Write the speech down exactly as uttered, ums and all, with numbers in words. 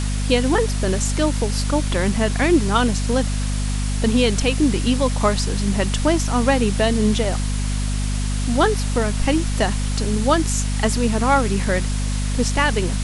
He had once been a skillful sculptor and had earned an honest living, but he had taken the evil courses and had twice already been in jail. Once for a petty theft, and once, as we had already heard, for stabbing a